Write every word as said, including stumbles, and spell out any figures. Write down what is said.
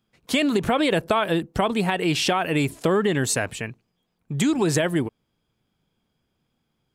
Candidly, probably had a thought, probably had a shot at a third interception. Dude was everywhere.